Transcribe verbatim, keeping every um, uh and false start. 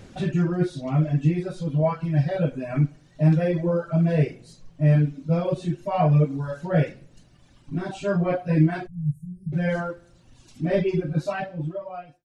To Jerusalem, and Jesus was walking ahead of them, and they were amazed, and those who followed were afraid. I'm not sure what they meant there. Maybe the disciples realized